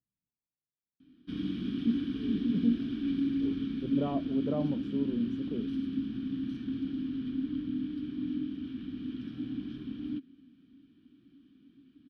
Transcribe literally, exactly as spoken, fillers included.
ودراع ودراعه مكسور ويمسكوا ايه؟